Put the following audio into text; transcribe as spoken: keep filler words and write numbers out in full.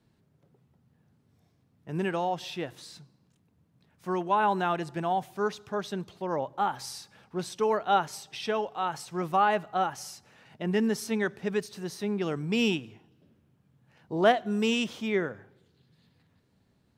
And then it all shifts. For a while now, it has been all first-person plural, us. Restore us, show us, revive us. And then the singer pivots to the singular, me. Let me hear.